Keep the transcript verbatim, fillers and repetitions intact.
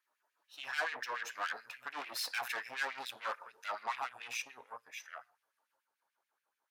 He hired George Martin to produce after hearing his work with the Mahavishnu Orchestra.